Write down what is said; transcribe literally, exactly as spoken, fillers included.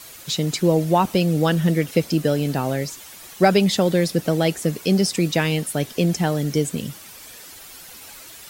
to a whopping one hundred fifty billion dollars, rubbing shoulders with the likes of industry giants like Intel and Disney.